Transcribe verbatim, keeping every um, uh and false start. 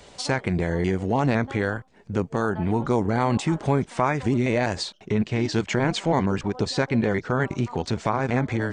secondary of one ampere, the burden will go round two point five volts. In case of transformers with the secondary current equal to five amperes,